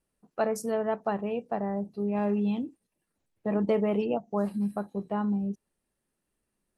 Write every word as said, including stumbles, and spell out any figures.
parecida a la pared para estudiar bien, pero debería, pues mi facultad me